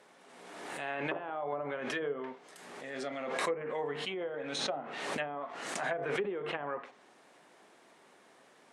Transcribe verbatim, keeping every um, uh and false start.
And now what I'm going to do is I'm going to put it over here in the sun. Now, I have the video camera